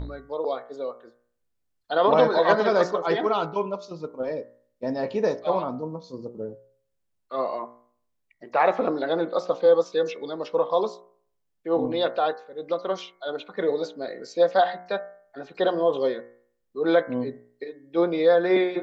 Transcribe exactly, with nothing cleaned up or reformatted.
لما يكبروا وهكذا وهكذا. انا برضو من الحاجات اللي واعتقد هيكون بتاثر هيكون فيها. عندهم نفس الذكريات، يعني اكيد هيتكون اه عندهم نفس الذكريات. اه اه انت عارف انا من الاغاني اللي بتاثر فيها، بس هي مش اغنيه مشهوره خالص. في اغنيه مم. بتاعت فريد الأطرش، انا مش فاكر الاغنيه اسمها ايه، بس هي فيها حته انا فاكرها من وانا صغير، بيقول لك مم. الدنيا ليه